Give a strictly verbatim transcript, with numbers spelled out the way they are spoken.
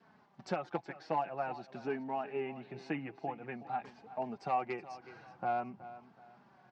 The telescopic sight allows us to zoom right in. You can see your point of impact on the target. Um,